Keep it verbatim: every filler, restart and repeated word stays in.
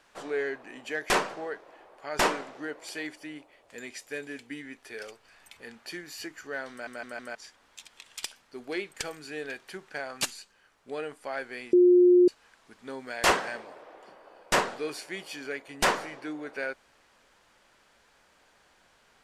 flared ejection port, positive grip safety, and extended beaver tail, and two six round mats. The weight comes in at two pounds, one and five eighths, with no mag ammo. Those features I can usually do without